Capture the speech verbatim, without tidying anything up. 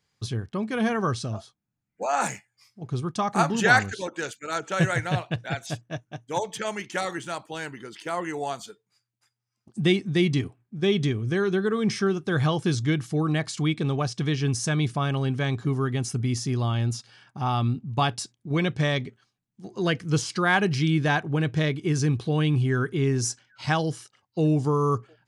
here. Don't get ahead of ourselves. Why? Well, because we're talking. I'm Blue jacked Bombers. About this, but I'll tell you right now. That's don't tell me Calgary's not playing because Calgary wants it. They they do. They do. They're they're going to ensure that their health is good for next week in the West Division semifinal in Vancouver against the B C Lions. Um, but Winnipeg, like the strategy that Winnipeg is employing here is health over